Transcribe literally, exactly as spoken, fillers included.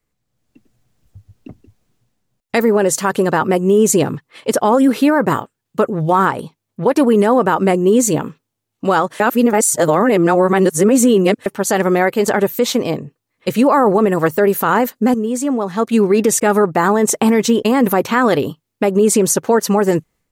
Everyone is talking about magnesium. It's all you hear about. But why? What do we know about magnesium? Well, percent of Americans are deficient in. If you are a woman over thirty-five, magnesium will help you rediscover balance, energy, and vitality. Magnesium supports more than